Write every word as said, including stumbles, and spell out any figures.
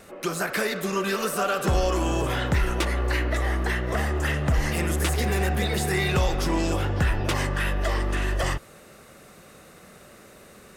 Gözler kayıp durur yıldızlara doğru. Henüz dizginlenebilmiş değil o crew.